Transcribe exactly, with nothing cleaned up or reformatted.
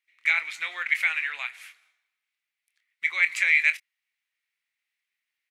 God was nowhere to be found in your life. Let me go ahead and tell you, that's